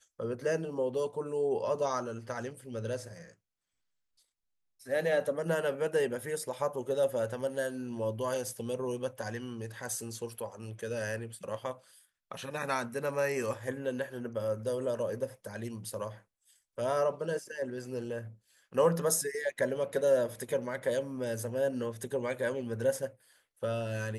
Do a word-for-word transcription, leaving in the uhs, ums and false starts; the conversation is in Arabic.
فبتلاقي ان الموضوع كله قضى على التعليم في المدرسة يعني. بس يعني اتمنى، انا بدأ يبقى فيه اصلاحات وكده، فاتمنى ان الموضوع يستمر ويبقى التعليم يتحسن صورته عن كده يعني بصراحة، عشان احنا عندنا ما يؤهلنا ان احنا نبقى دولة رائدة في التعليم بصراحة. فربنا يسهل بإذن الله. انا قلت بس ايه اكلمك كده، افتكر معاك ايام زمان وافتكر معاك ايام المدرسة، فيعني